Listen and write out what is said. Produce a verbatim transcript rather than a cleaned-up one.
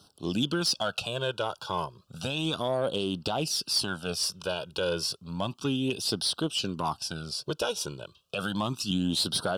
Libris Arcana dot com. They are a dice service that does monthly subscription boxes with dice in them. Every month you subscribe